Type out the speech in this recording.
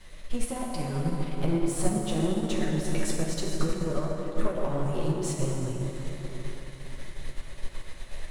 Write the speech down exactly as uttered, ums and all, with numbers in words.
He sat down and in some general terms expressed his goodwill toward all the Ames family.